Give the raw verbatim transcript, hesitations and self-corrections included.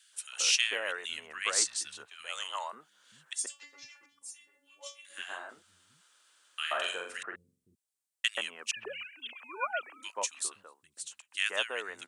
for sharing the embraces that are going on. And I don't pretend any objection. Got yourselves together in the